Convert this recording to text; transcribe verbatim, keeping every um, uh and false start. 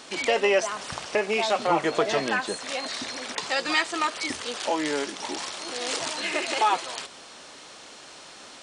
I wtedy jest pewniejsza praca. Drugie pociągnięcie. To będą miała same odciski. Ojejku.